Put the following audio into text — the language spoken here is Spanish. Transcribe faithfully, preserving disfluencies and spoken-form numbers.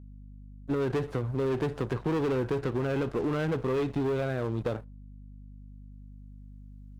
Lo detesto, lo detesto, te juro que lo detesto, que una vez lo, una vez lo probé y tuve ganas de vomitar.